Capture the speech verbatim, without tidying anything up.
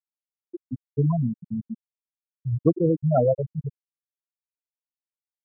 Доброго дня, я вас